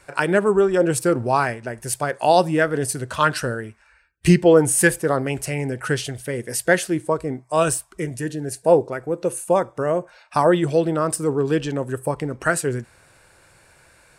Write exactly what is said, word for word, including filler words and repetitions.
I never really understood why, like, despite all the evidence to the contrary, people insisted on maintaining their Christian faith, especially fucking us indigenous folk. Like, what the fuck, bro? How are you holding on to the religion of your fucking oppressors?